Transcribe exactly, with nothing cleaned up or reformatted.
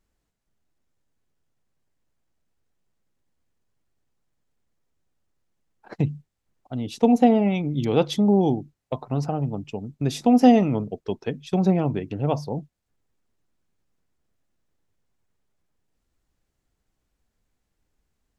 아니, 시동생이 여자친구가 그런 사람인 건 좀. 근데 시동생은 어떻대? 시동생이랑도 얘기를 해봤어?